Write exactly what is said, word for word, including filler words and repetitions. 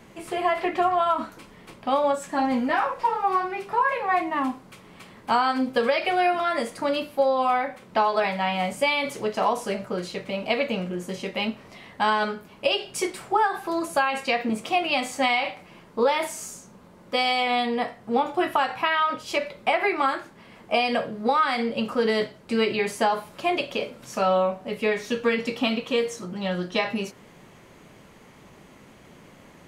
You say hi to Tomo. Tomo's coming. No, Tomo, I'm recording right now. Um, the regular one is twenty-four ninety-nine, which also includes shipping. Everything includes the shipping. Um, eight to twelve full-size Japanese candy and snack, less than one point five pounds, shipped every month, and one included do-it-yourself candy kit. So if you're super into candy kits, you know, the Japanese